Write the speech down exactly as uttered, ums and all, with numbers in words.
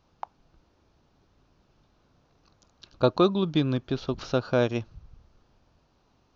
какой глубины песок в сахаре